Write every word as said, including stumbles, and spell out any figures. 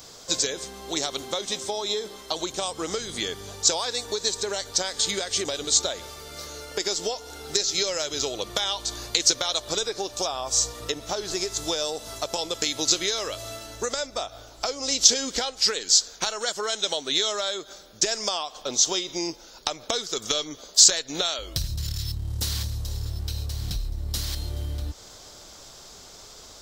We haven't voted for you and we can't remove you. So I think with this direct tax you actually made a mistake. Because what this euro is all about, it's about a political class imposing its will upon the peoples of Europe. Remember, only two countries had a referendum on the euro, Denmark and Sweden, and both of them said no.